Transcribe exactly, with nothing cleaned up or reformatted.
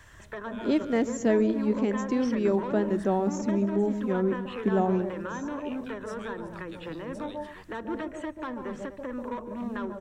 If necessary, you can still reopen the doors to remove your belongings.